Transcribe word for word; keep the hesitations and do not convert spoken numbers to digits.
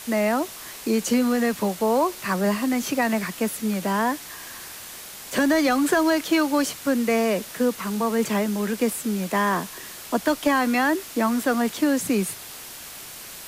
네요. 이 질문을 보고 답을 하는 시간을 갖겠습니다. 저는 영성을 키우고 싶은데 그 방법을 잘 모르겠습니다. 어떻게 하면 영성을 키울 수 있,